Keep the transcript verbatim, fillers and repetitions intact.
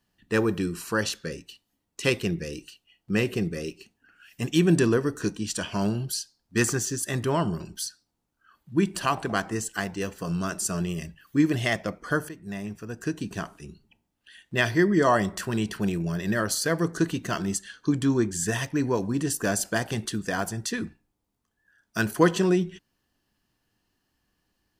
that would do fresh bake, take and bake, make and bake, and even deliver cookies to homes, businesses, and dorm rooms. We talked about this idea for months on end. We even had the perfect name for the cookie company. Now here we are in twenty twenty-one, and there are several cookie companies who do exactly what we discussed back in two thousand two. Unfortunately,